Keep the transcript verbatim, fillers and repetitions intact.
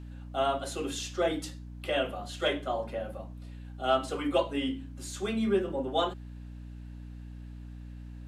um, a sort of straight curva, straight tal curva. Um, so we've got the, the swingy rhythm on the one